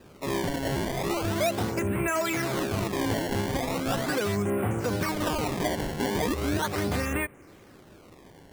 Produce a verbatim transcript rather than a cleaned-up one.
It's no use. I lose the big